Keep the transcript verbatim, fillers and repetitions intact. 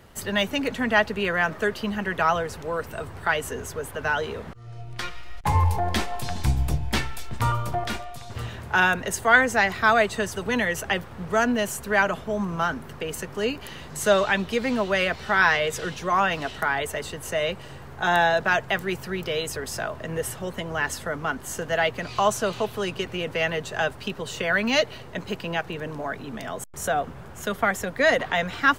And I think it turned out to be around thirteen hundred dollars worth of prizes was the value. Um, as far as I, how I chose the winners, I've run this throughout a whole month, basically. So I'm giving away a prize, or drawing a prize, I should say, uh, about every three days or so. And this whole thing lasts for a month, so that I can also hopefully get the advantage of people sharing it and picking up even more emails. So, so far so good. I'm half